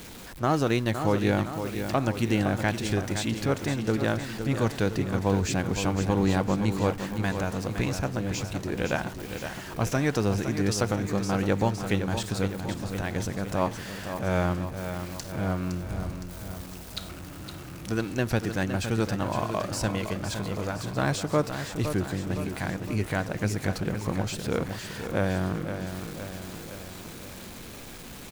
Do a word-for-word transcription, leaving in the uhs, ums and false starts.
Na az a lényeg, hogy uh, annak idején a kártyafizetés így történt, de ugye mikor történt meg valóságosan, vagy valójában mikor ment át az a pénz, hát nagyon sok időre rá. Aztán jött az az időszak, amikor már ugye a bankok egymás között nyomották ezeket a um, um, de nem feltétlenül egymás között, hanem a, a személyek egymás között az átutalásokat, így főkönyvben írkálták ezeket, hogy akkor most uh, uh,